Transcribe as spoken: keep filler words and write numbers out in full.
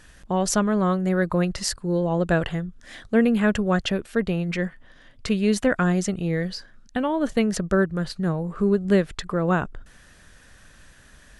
All summer long they were going to school all about him, learning how to watch out for danger, to use their eyes and ears, and all the things a bird must know who would live to grow up.